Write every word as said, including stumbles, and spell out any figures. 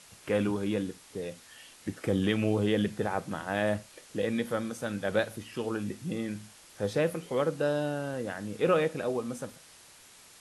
بتاكله، هي اللي بت... بتكلمه، هي اللي بتلعب معاه، لان فاهم مثلا الاباء في الشغل الاتنين. فشايف الحوار ده، يعني ايه رأيك الاول مثلا